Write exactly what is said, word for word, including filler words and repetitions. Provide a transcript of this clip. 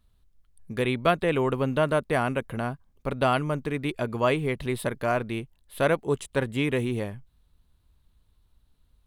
ਗ਼ਰੀਬਾਂ ਤੇ ਲੋੜਵੰਦਾਂ ਦਾ ਧਿਆਨ ਰੱਖਣਾ ਪ੍ਰਧਾਨ ਮੰਤਰੀ ਦੀ ਅਗਵਾਈ ਹੇਠਲੀ ਸਰਕਾਰ ਦੀ ਸਰਬਉੱਚ ਤਰਜੀਹ ਰਹੀ ਹੈ।